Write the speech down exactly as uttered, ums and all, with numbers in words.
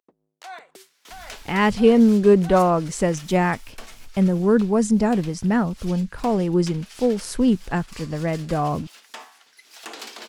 "At him, good dog," says Jack, and the word wasn't out of his mouth when Collie was in full sweep after the red dog.